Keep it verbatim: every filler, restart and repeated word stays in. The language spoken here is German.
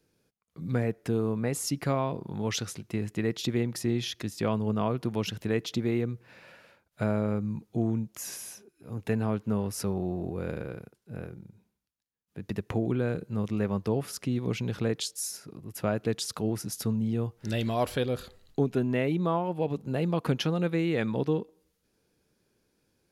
Man hat äh, Messi gehabt, wahrscheinlich die, die letzte W M war, Cristiano Ronaldo, wahrscheinlich die letzte W M. Ähm, und, und dann halt noch so äh, äh, bei den Polen noch der Lewandowski, wahrscheinlich letztes oder zweitletztes grosses Turnier. Neymar vielleicht. Und der Neymar, aber Neymar könnte schon noch eine W M, oder?